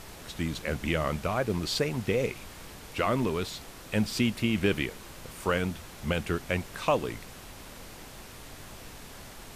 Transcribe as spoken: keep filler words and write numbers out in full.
sixties and beyond died on the same day. John Lewis and C T Vivian, a friend, mentor, and colleague